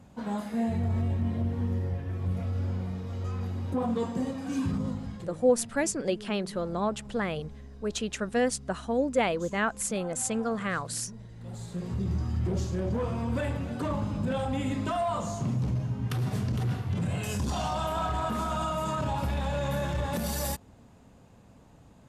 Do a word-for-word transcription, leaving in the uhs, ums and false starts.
The horse presently came to a large plain, which he traversed the whole day without seeing a single house.